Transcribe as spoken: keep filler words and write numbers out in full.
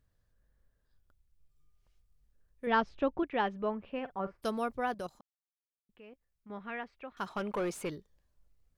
ৰাষ্ট্ৰকূট ৰাজবংশে অষ্টমৰ পৰা দশম শতিকালৈকে মহাৰাষ্ট্ৰ শাসন কৰিছিল।